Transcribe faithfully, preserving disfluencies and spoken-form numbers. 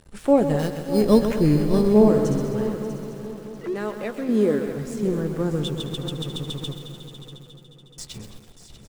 Before that, we oak tree on Lawrence. Now every year I see my brothers.